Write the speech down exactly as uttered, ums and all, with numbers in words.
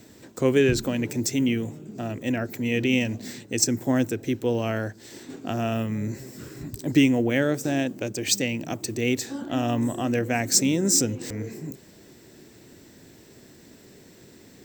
COVID is going to continue um, in our community, and it's important that people are um, being aware of that, that they're staying up to date um, on their vaccines. And